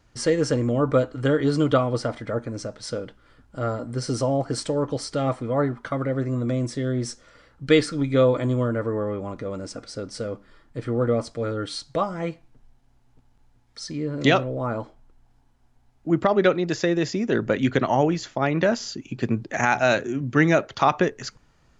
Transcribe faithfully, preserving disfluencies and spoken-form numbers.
say this anymore, but there is no Davos After Dark in this episode. Uh, this is all historical stuff. We've already covered everything in the main series. Basically, we go anywhere and everywhere we want to go in this episode. So if you're worried about spoilers, bye. See you in yep. a little while. We probably don't need to say this either, but you can always find us. You can uh, bring up topics,